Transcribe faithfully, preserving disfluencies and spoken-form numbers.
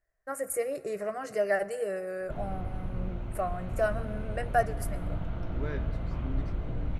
Non, cette série, et vraiment, je l'ai regardée euh, en. Enfin, littéralement, même pas deux semaines, quoi. Ouais, parce que c'est une